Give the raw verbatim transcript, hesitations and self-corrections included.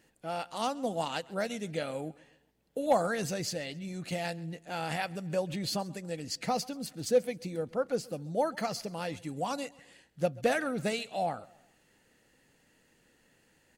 uh, on the lot, ready to go. Or, as I said, you can uh, have them build you something that is custom, specific to your purpose. The more customized you want it, the better they are.